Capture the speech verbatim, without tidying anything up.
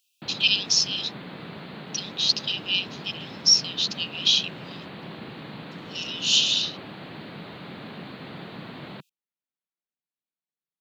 freelanceur. Donc je travaille en freelance, je travaille chez moi. Euh, je...